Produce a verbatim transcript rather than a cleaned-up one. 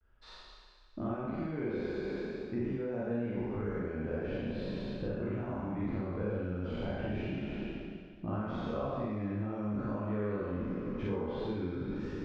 I'm curious if you have any book recommendations that would help me become a better nurse practitioner. I'm starting in home cardiology, George Soothe,